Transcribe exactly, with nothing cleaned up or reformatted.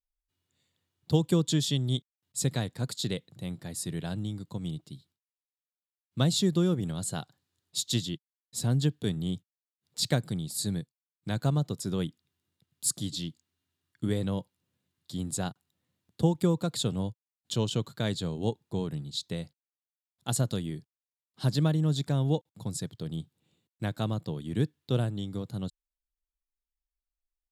東京を中心に世界各地で展開するランニングコミュニティ。毎週土曜日の朝しちじさんじゅっぷんに近くに住む仲間と集い、築地、上野、銀座、東京各所の朝食会場をゴールにして、朝という始まりの時間をコンセプトに仲間とゆるっとランニングを楽しむ